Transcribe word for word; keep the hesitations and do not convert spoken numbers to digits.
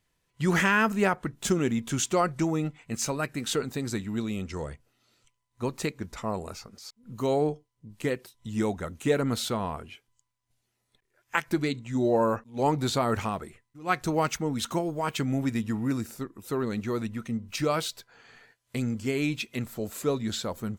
you have the opportunity to start doing and selecting certain things that you really enjoy. Go take guitar lessons. Go get yoga. Get a massage. Activate your long-desired hobby. You like to watch movies. Go watch a movie that you really th- thoroughly enjoy, that you can just engage and fulfill yourself and